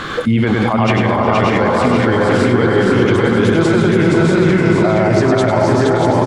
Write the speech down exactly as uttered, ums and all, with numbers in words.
even touching on like, just, just, just, just, uh, is irresponsible.